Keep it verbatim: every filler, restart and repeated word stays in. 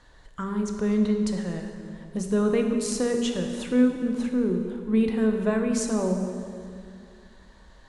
Eyes burned into her, as though they would search her through and through, read her very soul.